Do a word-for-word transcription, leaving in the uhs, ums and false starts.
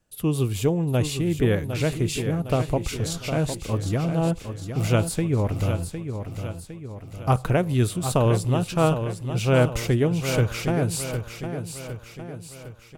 Chrystus wziął na siebie grzechy świata poprzez chrzest od Jana w rzece Jordan. A krew Jezusa oznacza, że przyjąwszy chrzest,